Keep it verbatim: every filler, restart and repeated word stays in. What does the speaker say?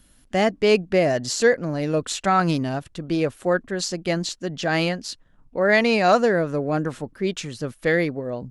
That big bed certainly looked strong enough to be a fortress against the giants or any other of the wonderful creatures of Fairy World.